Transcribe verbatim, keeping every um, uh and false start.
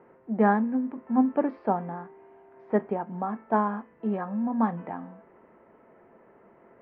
dan mempersona setiap mata yang memandang.